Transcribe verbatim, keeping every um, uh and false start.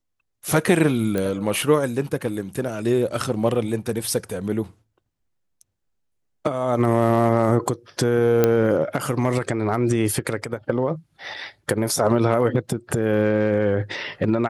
فاكر ال- المشروع اللي انت كلمتنا عليه اخر مرة اللي انت نفسك تعمله؟ آه، انا كنت آه، اخر مره كان عندي فكره كده حلوه. كان نفسي اعملها قوي حته آه، ان انا